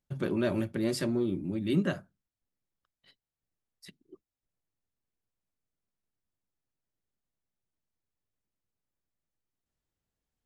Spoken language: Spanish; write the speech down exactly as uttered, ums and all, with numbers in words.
una, una experiencia muy, muy linda. Sí.